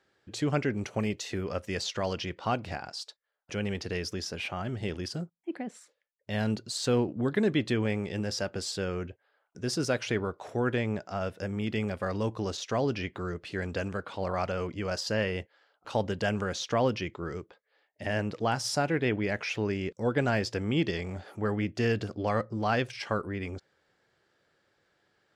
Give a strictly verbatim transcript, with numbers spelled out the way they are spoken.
two hundred twenty-two of the Astrology Podcast. Joining me today is Lisa Scheim. Hey, Lisa. Hey, Chris. And so we're going to be doing in this episode, this is actually a recording of a meeting of our local astrology group here in Denver, Colorado, U S A, called the Denver Astrology Group. And last Saturday, we actually organized a meeting where we did live chart readings.